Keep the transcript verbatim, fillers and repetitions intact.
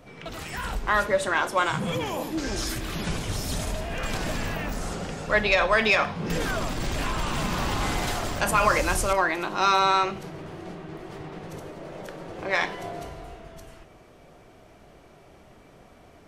Armor piercing rounds, why not? Where'd you go? Where'd you go? That's not working, that's not working. Um Okay.